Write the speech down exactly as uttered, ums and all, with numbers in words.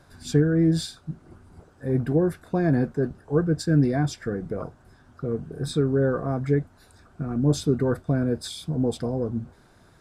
Ceres, a dwarf planet that orbits in the asteroid belt. So this is a rare object. Uh, most of the dwarf planets, almost all of them,